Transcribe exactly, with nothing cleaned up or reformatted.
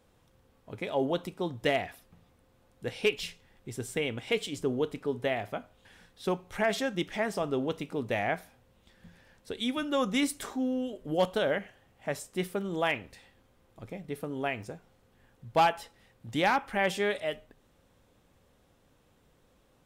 okay, or vertical depth. The H is the same. H is the vertical depth. Huh? So pressure depends on the vertical depth. So even though these two water has different length, okay, different lengths, huh? but their pressure at